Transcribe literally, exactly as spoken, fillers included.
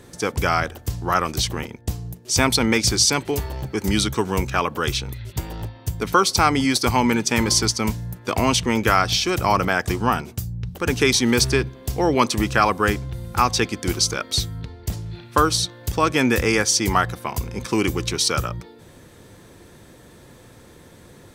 step-by-step guide right on the screen. Samson makes it simple with musical room calibration. The first time you use the home entertainment system, the on-screen guide should automatically run. But in case you missed it or want to recalibrate, I'll take you through the steps. First, plug in the A S C microphone included with your setup.